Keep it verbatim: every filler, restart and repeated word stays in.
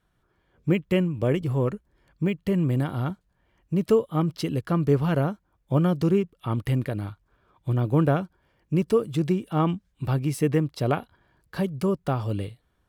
ᱢᱤᱫᱴᱮᱱ ᱵᱟᱹᱲᱤᱡ ᱦᱚᱨ ᱢᱤᱫᱴᱮᱱ ᱢᱮᱱᱟᱜᱼᱟ᱾ ᱱᱤᱛᱚᱜ ᱟᱢ ᱪᱮᱫᱞᱮᱠᱟᱢ ᱵᱮᱵᱷᱟᱨᱟ ᱚᱱᱟ ᱫᱩᱨᱤᱵ ᱟᱢᱴᱷᱮᱱ ᱠᱟᱱᱟ᱾ ᱚᱱᱟ ᱜᱚᱸᱰᱟ ᱱᱤᱛᱚᱜ ᱡᱩᱫᱤ ᱟᱢ ᱵᱷᱟᱹᱜᱤ ᱥᱮᱫᱮᱢ ᱪᱟᱞᱟᱜ ᱠᱷᱟᱡ ᱫᱚ ᱛᱟᱦᱚᱞᱮ